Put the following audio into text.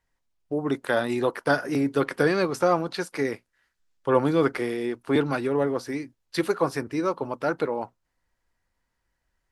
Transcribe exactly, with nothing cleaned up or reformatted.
pública. Y lo que, ta- y lo que también me gustaba mucho es que, por lo mismo de que fui el mayor o algo así, sí fue consentido como tal, pero